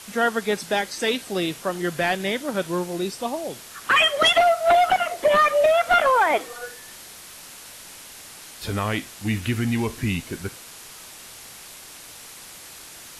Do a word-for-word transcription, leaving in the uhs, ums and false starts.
driver gets back safely from your bad neighborhood, we'll release the hold. I, we don't live in a bad neighborhood! Tonight, we've given you a peek at the